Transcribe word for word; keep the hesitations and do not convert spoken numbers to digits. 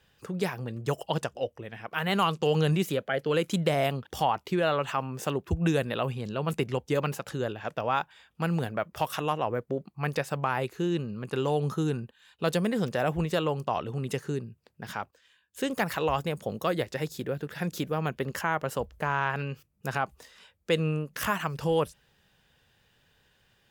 ทุกอย่างเหมือนยกออกจากอกเลยนะครับอ่ะแน่นอนตัวเงินที่เสียไปตัวเลขที่แดงพอร์ตที่เวลาเราทำสรุปทุกเดือนเนี่ยเราเห็นแล้วมันติดลบเยอะมันสะเทือนแหละครับแต่ว่ามันเหมือนแบบพอคัดลอตออกไปปุ๊บมันจะสบายขึ้นมันจะโล่งขึ้นเราจะไม่ได้สนใจว่าพรุ่งนี้จะลงต่อหรือพรุ่งนี้จะขึ้นนะครับซึ่งการคัดลอสเนี่ยผมก็อยากจะให้คิดว่าทุกท่านคิดว่ามันเป็นค่าประสบการณ์นะครับเป็นค่าทำโทษ